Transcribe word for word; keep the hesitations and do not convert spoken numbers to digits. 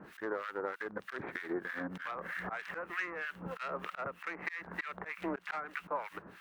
you know, that I didn't appreciate it. And well, I certainly uh, uh, appreciate your taking the time to call me.